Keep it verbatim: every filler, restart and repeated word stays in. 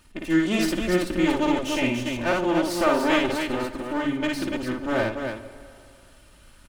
If your yeast appears to be a little changed, add a little sour mayo to it before you mix it with your bread.